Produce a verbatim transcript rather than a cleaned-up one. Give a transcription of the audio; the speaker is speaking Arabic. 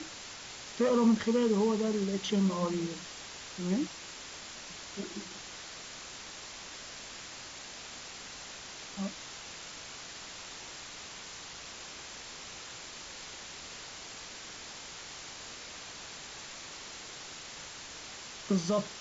تقرا من خلاله، هو ده ال اتش ام ار اي. تمام. بالظبط.